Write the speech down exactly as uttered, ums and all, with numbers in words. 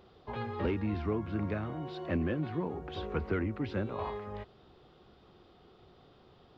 Ladies' robes and gowns and men's robes for thirty percent off.